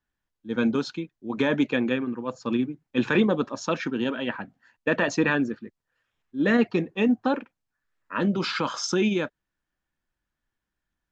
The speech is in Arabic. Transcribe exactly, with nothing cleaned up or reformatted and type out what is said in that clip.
ليفاندوسكي، وجابي كان جاي من رباط صليبي، الفريق ما بتاثرش بغياب اي حد، ده تاثير هانز فليك. لكن انتر عنده الشخصيه